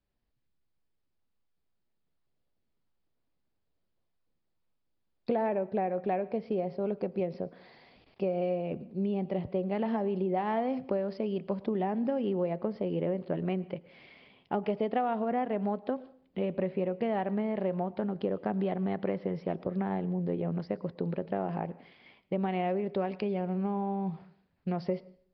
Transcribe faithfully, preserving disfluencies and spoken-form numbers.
Claro, claro, claro que sí, eso es lo que pienso, que mientras tenga las habilidades puedo seguir postulando y voy a conseguir eventualmente. Aunque este trabajo era remoto, eh, prefiero quedarme de remoto, no quiero cambiarme a presencial por nada del mundo, ya uno se acostumbra a trabajar de manera virtual que ya uno no, no se